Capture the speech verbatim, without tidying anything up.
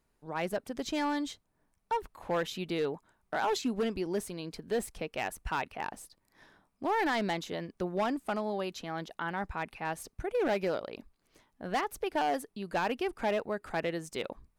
rise up to the challenge? Of course you do, or else you wouldn't be listening to this kick-ass podcast. Laura and I mention the One Funnel Away Challenge on our podcast pretty regularly. That's because you got to give credit where credit is due.